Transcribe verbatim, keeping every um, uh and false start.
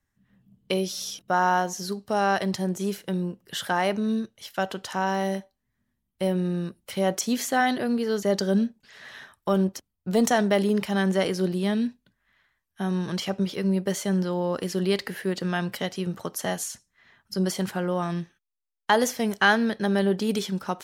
Ich war super intensiv im Schreiben. Ich war total im Kreativsein irgendwie so sehr drin. Und Winter in Berlin kann dann sehr isolieren. Und ich habe mich irgendwie ein bisschen so isoliert gefühlt in meinem kreativen Prozess. So ein bisschen verloren. Alles fing an mit einer Melodie, die ich im Kopf